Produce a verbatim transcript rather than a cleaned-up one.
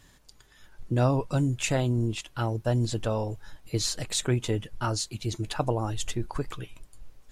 No unchanged albendazole is excreted as it is metabolized too quickly.